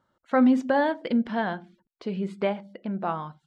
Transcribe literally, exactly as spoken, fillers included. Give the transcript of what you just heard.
From his birth in Perth to his death in Bath,